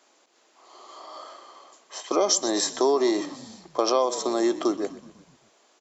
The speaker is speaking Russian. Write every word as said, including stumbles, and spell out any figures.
страшные истории пожалуйста на ютубе